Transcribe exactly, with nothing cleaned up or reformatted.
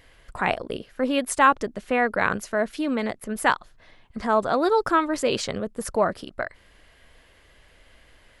quietly, for he had stopped at the fairgrounds for a few minutes himself and held a little conversation with the scorekeeper.